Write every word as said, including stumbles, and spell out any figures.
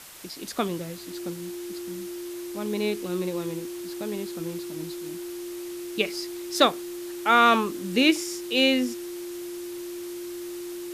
It's it's coming, guys. It's coming. It's coming. One minute. One minute. One minute. It's coming. It's coming. It's coming. It's coming. Yes. So, um, this is